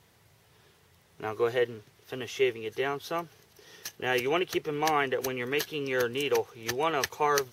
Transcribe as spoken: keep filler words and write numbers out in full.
And I'll go ahead and finish shaving it down some. Now you want to keep in mind that when you're making your needle, you want to carve